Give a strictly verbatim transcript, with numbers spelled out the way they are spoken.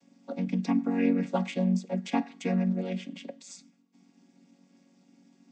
and contemporary reflections of Czech-German relationships.